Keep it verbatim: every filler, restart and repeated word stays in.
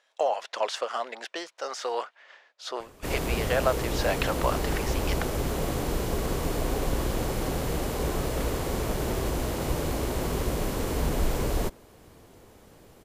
avtalsförhandlingsbiten så, så är vi relativt säkra på att det finns inget.